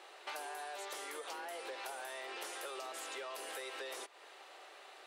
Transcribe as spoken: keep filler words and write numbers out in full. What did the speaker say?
Past you hide behind, lost your faith in